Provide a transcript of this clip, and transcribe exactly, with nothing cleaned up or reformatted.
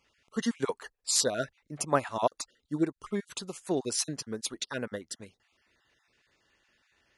Could you look, sir, into my heart, you would approve to the full the sentiments which animate me.